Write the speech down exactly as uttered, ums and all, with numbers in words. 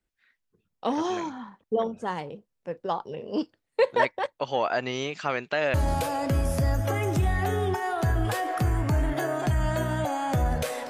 อ๋อนะครับเรื่องโล่งใจไปเปลาะหนึ่ง เล็กโอ้โหอันนี้คาร์เพนเตอร์ Di sepanjang malam aku berdoa